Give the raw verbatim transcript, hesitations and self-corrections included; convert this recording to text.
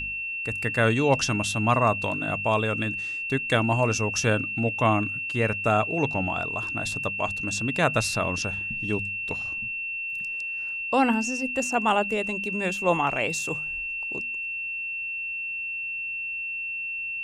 ketkä käy juoksemassa maratoneja paljon, niin tykkää mahdollisuuksien mukaan kiertää ulkomailla näissä tapahtumissa. Mikä tässä on se juttu? Onhan se sitten samalla tietenkin myös lomareissu.